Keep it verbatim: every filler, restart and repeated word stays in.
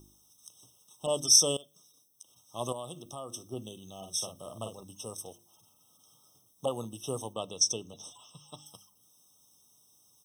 Had to say it. Although I think the Pirates are good in eighty-nine, so I might want to be careful. Might want to be careful about that statement.